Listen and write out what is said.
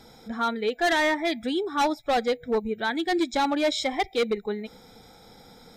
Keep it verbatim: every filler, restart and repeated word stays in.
धाम लेकर आया है ड्रीम हाउस प्रोजेक्ट, वो भी रानीगंज जामुड़िया शहर के बिल्कुल नहीं।